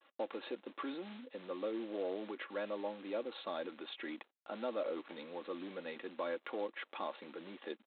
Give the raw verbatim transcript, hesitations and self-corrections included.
Opposite the prison, in the low wall which ran along the other side of the street, another opening was illuminated by a torch passing beneath it.